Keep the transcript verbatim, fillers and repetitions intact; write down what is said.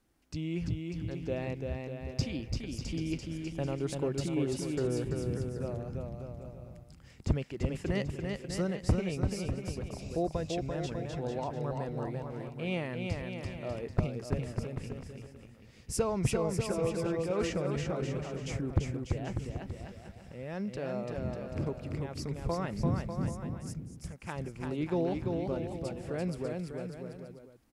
D, D, and then, then T, T, T, T, then underscore T is for the, to make it infinite. infinite. So then it pings with a whole bunch of memory, so a lot more memory, and uh, it pings infinitely. So I'm showing, so, so, so there we go, showing you how to true ping death. And uh, hope you can have some fun. It's kind of legal, but if it's your friends with.